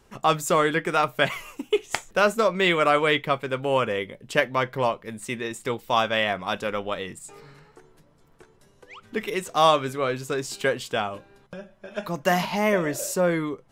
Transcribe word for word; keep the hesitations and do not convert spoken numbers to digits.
I'm sorry, look at that face. That's not me when I wake up in the morning, check my clock and see that it's still five A M I don't know what is. Look at its arm as well, it's just like stretched out. God, the hair is so...